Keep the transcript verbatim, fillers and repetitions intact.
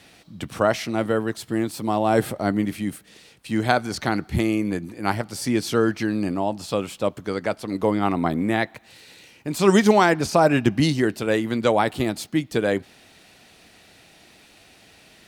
depression I've ever experienced in my life. I mean, if you've if you have this kind of pain, and, and I have to see a surgeon and all this other stuff because I got something going on in my neck. And so the reason why I decided to be here today, even though I can't speak today,